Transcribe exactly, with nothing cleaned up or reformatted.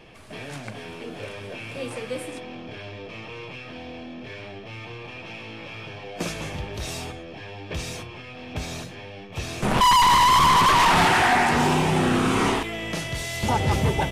Okay, so this is...